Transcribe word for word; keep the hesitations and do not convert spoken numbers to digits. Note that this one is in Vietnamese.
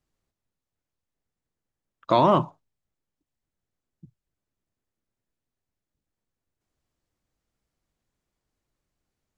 Có không?